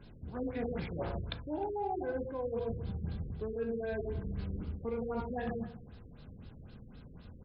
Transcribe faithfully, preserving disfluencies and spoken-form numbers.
Right hand push up. Oh, there it goes. Bring it in, put it on ten.